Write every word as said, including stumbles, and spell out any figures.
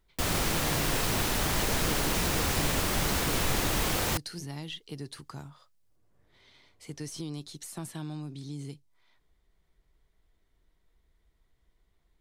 De tous âges et de tout corps. C'est aussi une équipe sincèrement mobilisée.